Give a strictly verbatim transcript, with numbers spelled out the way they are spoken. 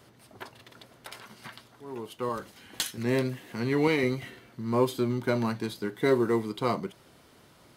where we'll start. And then on your wing, most of them come like this. They're covered over the top, but